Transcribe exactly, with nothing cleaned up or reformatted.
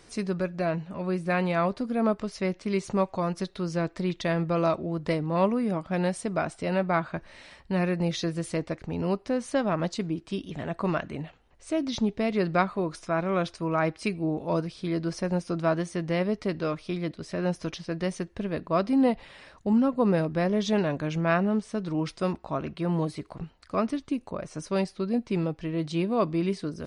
Svi dobar dan. Ovo izdanje Autograma posvetili smo koncertu za tri čembala u D-molu Johana Sebastijana Baha. Narednih šezdesetak minuta sa vama će biti Ivana Komadina. Središnji period Bahovog stvaralaštva u Leipzigu od hiljadu sedamsto dvadeset devete. do hiljadu sedamsto četrdeset prve. godine u mnogome obeležen angažmanom sa društvom Collegium Musicum. Koncerti koje sa svojim studentima priređivao bili su za